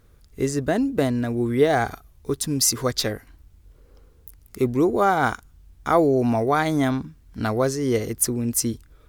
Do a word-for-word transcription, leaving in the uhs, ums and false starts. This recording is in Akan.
Edziban bɛn na wowie a otum si hɔ kyɛr. Eburow a awow ma wɔanyam na wɔdze yɛ etsew nti